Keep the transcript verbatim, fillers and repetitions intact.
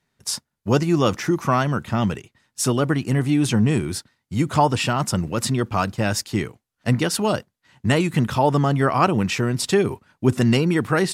Whether you love true crime or comedy, celebrity interviews or news, you call the shots on what's in your podcast queue. And guess what? Now you can call them on your auto insurance too with the Name Your Price